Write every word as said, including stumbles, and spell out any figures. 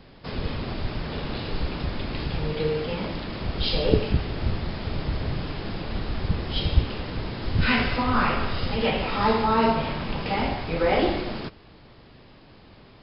Can we do it again? Shake. Shake. High five. Again, high five now, okay? You ready?